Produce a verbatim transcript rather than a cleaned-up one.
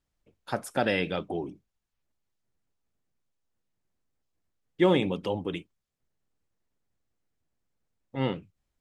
カツカレーがごい。よんいも丼。うん。